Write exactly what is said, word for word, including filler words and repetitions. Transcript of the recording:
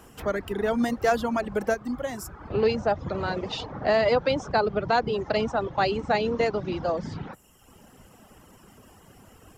para que realmente haja uma liberdade de imprensa. Luísa Fernandes, eu penso que a liberdade de imprensa no país ainda é duvidosa.